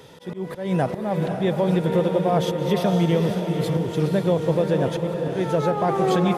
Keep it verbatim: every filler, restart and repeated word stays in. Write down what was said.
Czyli Ukraina to na wpływie wojny wyprodukowała sześćdziesiąt milionów zbóż różnego pochodzenia, czyli kukurydza, rzepaku, pszenicy.